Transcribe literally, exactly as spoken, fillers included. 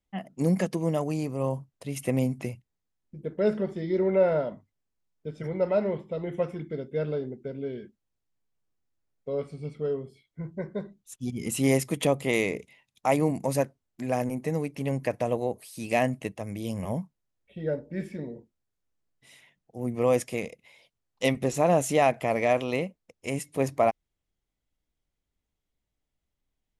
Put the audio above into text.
Ah, nunca tuve una Wii, bro, tristemente. Si te puedes conseguir una de segunda mano, está muy fácil piratearla y meterle todos esos juegos. Sí, sí, he escuchado que hay un, o sea, la Nintendo Wii tiene un catálogo gigante también, ¿no? Gigantísimo. Uy, bro, es que empezar así a cargarle es pues para